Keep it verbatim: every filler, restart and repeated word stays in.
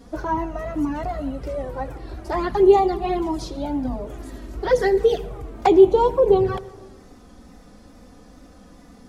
Bahan marah-marah gitu ya kan. Soalnya kan dia anaknya emosian tuh. Terus nanti editnya aku udah